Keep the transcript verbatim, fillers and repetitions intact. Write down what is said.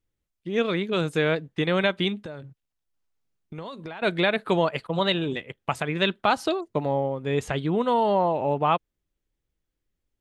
Qué rico, se ve- tiene buena pinta. No, claro, claro, es como, es como del, para salir del paso, como de desayuno o va